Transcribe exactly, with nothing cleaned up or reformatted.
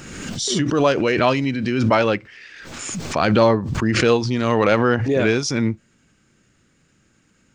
super lightweight. All you need to do is buy like five dollar refills, you know, or whatever yeah. it is, and